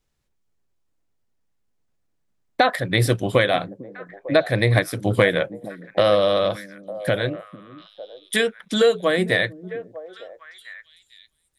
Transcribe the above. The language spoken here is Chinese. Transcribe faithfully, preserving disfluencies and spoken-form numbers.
那肯定是不会啦，那肯定还是不会的。呃，可能就乐观一点，